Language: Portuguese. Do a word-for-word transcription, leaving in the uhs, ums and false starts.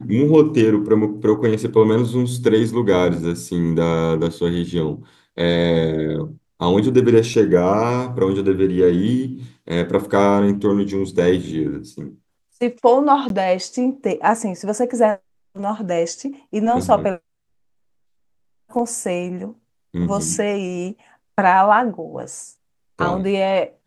um roteiro para eu conhecer pelo menos uns três lugares assim da, da sua região. É, aonde eu deveria chegar, para onde eu deveria ir, para ficar em torno de uns dez dias, assim. Se for o Nordeste inteiro, assim, se você quiser o Nordeste, e não só Uhum, pelo aconselho uhum, você ir para Alagoas, tá. onde é